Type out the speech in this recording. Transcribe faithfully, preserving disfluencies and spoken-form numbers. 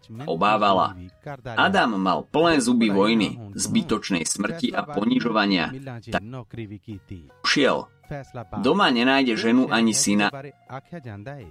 obávala. Adam mal plné zuby vojny, zbytočnej smrti a ponižovania. Tak ušiel. Doma nenájde ženu ani syna.